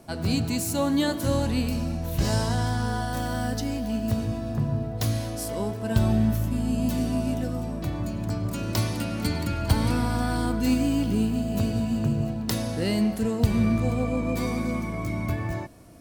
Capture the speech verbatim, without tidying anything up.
Abiti sognatori fragili sopra un filo, abili dentro un volo.